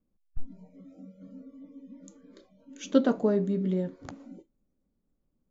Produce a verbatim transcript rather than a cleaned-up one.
Что такое Библия?